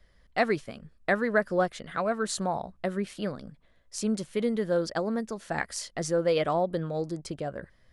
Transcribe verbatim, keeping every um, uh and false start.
Everything, every recollection, however small, every feeling, seemed to fit into those elemental facts as though they had all been molded together.